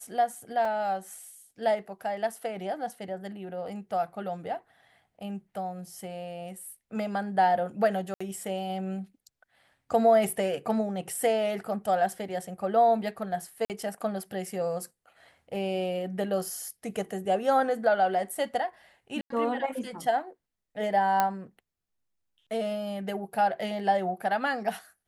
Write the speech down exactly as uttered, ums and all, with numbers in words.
las, las, la época de las ferias, las ferias del libro en toda Colombia. Entonces me mandaron, bueno, yo hice mm, como este, como un Excel con todas las ferias en Colombia, con las fechas, con los precios eh, de los tiquetes de aviones, bla, bla, bla, etcétera. Y la Todo primera organizado. fecha era mm, eh, de Bucar- eh, la de Bucaramanga.